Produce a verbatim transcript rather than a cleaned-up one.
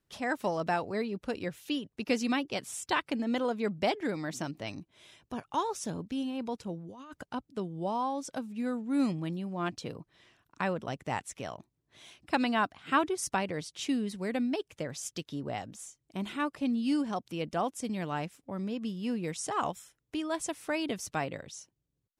careful about where you put your feet because you might get stuck in the middle of your bedroom or something. But also being able to walk up the walls of your room when you want to. I would like that skill. Coming up, how do spiders choose where to make their sticky webs? And how can you help the adults in your life, or maybe you yourself, be less afraid of spiders?